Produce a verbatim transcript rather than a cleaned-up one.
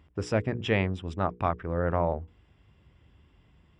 The second James was not popular at all.